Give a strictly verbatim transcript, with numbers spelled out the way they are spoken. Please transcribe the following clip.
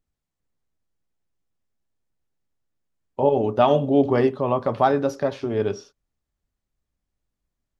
Ou dá um Google aí, coloca Vale das Cachoeiras.